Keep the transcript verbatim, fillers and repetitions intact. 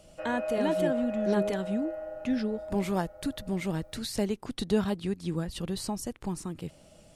L'interview du, L'interview du jour. Bonjour à toutes, bonjour à tous, à l'écoute de Radio Diois sur le cent sept virgule cinq F M.